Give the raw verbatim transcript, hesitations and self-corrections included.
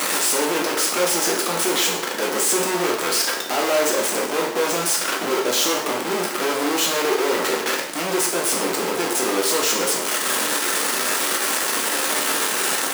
The Soviet expresses its conviction that the city workers, allies of the work peasants, will assure complete revolutionary order, indispensable to the victory of socialism.